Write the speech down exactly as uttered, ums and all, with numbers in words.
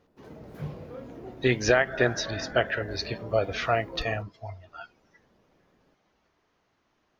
The exact density spectrum is given by the Frank-Tamm formula.